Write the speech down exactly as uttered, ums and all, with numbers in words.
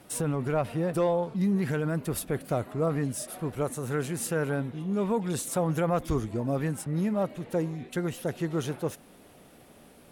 scenografię do innych elementów spektaklu, a więc współpraca z reżyserem, no w ogóle z całą dramaturgią, a więc nie ma tutaj czegoś takiego, że to